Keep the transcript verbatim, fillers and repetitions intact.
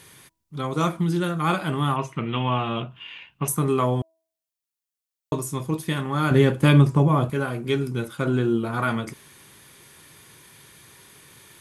لو تعرف مزيل العرق انواع اصلا، اللي هو اصلا لو بس المفروض في انواع اللي هي بتعمل طبقه كده على الجلد تخلي العرق ما